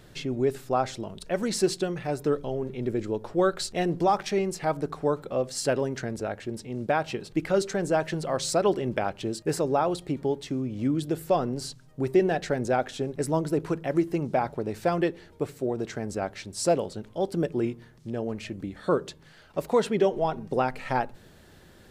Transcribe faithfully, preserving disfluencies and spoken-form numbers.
with flash loans. Every system has their own individual quirks, and blockchains have the quirk of settling transactions in batches. Because transactions are settled in batches, this allows people to use the funds within that transaction as long as they put everything back where they found it before the transaction settles, and ultimately no one should be hurt. Of course, we don't want black hat